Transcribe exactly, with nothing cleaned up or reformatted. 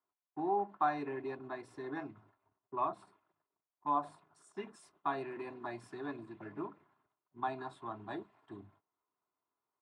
four pi radian by seven plus cos six pi radian by seven is equal to minus one by two.